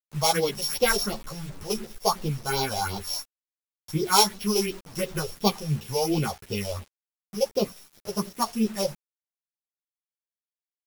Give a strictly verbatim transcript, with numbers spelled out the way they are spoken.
By the way, this guy's a complete fucking badass. He actually get the fucking drone up there. What the, what the fucking, uh,